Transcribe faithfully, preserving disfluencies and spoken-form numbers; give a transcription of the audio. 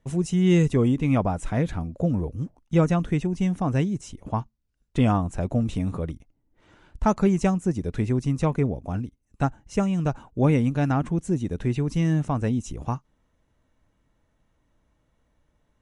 夫妻就一定要把财产共融，要将退休金放在一起花，这样才公平合理。他可以将自己的退休金交给我管理，但相应的我也应该拿出自己的退休金放在一起花。